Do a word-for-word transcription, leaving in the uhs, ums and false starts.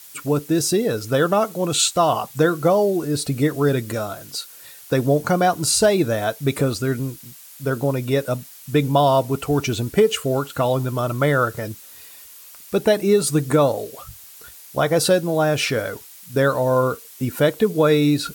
what this is. They're not going to stop. Their goal is to get rid of guns. They won't come out and say that because they're they're going to get a big mob with torches and pitchforks calling them un-American. But that is the goal. Like I said in the last show, there are effective ways